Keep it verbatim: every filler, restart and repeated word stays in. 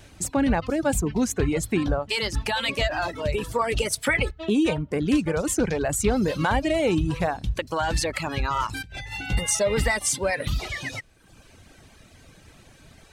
Ponen a prueba su gusto y estilo. It is gonna get ugly before it gets pretty. Y en peligro su relación de madre e hija. The gloves are coming off. And so is that sweater.